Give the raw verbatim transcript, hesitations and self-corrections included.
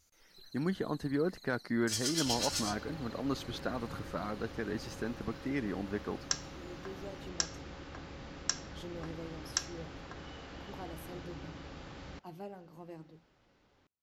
Je moet je antibiotica-kuur helemaal afmaken, want anders bestaat het gevaar dat je resistente bacteriën ontwikkelt. Je me réveille en sueur, cours à la salle de bain, avale un grand verre d'eau.